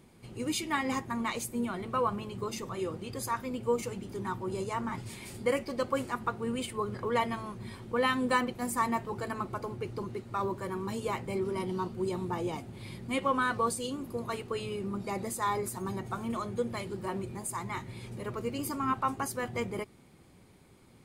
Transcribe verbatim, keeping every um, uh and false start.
I-wish nyo na lahat ng nais ninyo. Halimbawa, may negosyo kayo. Dito sa akin negosyo, ay dito na ako yayaman. Direct to the point ang pag-wish. Wala nang, walang gamit ng sana at huwag ka na magpatumpik-tumpik pa. Huwag ka nang mahiya dahil wala naman po yung bayad. Ngayon po mga bossing, kung kayo po yung magdadasal sa mahal na Panginoon, doon tayo gagamit ng sana. Pero pagdating sa mga pampaswerte, direct